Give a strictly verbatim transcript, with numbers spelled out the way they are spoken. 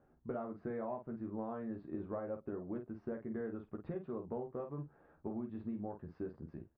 but I would say offensive line is, is right up there with the secondary. There's potential of both of them, but we just need more consistency.